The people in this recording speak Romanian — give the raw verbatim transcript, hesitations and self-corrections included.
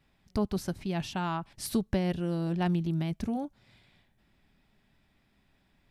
totul să fie așa super la milimetru.